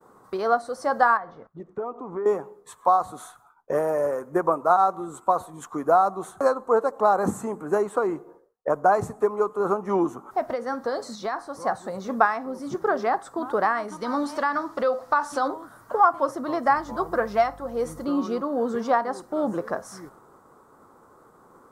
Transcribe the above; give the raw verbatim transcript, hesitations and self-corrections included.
pela sociedade. De tanto ver espaços é, debandados, espaços descuidados, a ideia do projeto é clara, é simples, é isso aí. É dar esse termo de autorização de uso. Representantes de associações de bairros e de projetos culturais demonstraram preocupação com a possibilidade do projeto restringir o uso de áreas públicas.